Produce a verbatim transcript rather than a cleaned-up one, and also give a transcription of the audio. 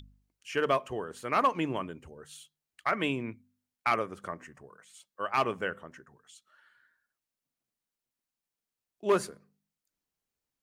shit about tourists. And I don't mean London tourists. I mean out of this country tourists or out of their country tourists. Listen,